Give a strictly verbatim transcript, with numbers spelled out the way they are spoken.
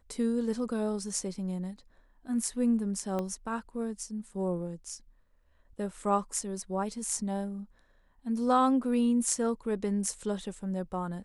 Two little girls are sitting in it and swing themselves backwards and forwards. Their frocks are as white as snow, and long green silk ribbons flutter from their bonnets.